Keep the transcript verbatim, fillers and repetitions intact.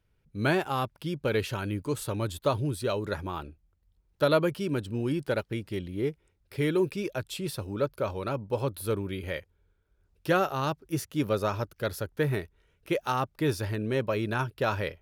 میں آپ کی پریشانی کو سمجھتا ہوں ضیاء الرحمٰن۔ طلباء کی مجموعی ترقی کے لیے کھیلوں کی اچھی سہولت کا ہونا بہت ضروری ہے۔ کیا آپ اس کی وضاحت کر سکتے ہیں کہ آپ کے ذہن میں بعینہٖ کیا ہے؟